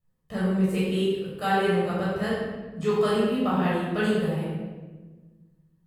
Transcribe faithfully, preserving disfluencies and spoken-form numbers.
تھروں میں سے ایک کالے رنگ کا پتھر جو قریبی پہاڑی پڑینگا ہے ۔